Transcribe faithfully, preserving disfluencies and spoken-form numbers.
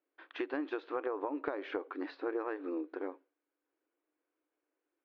Či ten, čo stvoril vonkajšok, nestvoril aj vnútro?